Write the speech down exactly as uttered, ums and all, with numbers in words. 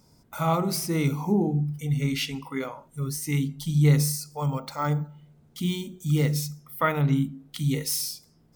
How to say who in Haitian Creole? You'll say qui yes. One more time. Qui yes. Finally, qui yes.